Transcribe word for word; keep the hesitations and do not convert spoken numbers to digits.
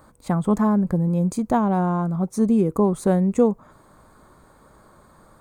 想说他可能年纪大了啊，然后资历也够深，就